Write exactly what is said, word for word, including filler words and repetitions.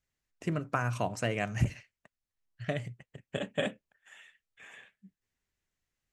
ที่มันปาของใส่กัน